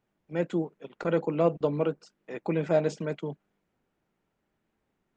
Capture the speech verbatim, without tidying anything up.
ماتوا، القرية كلها اتدمرت، كل اللي فيها ناس ماتوا.